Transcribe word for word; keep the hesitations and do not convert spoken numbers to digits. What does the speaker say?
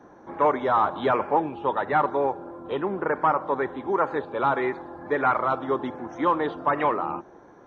Victoria y Alfonso Gallardo en un reparto de figuras estelares de la radiodifusión española.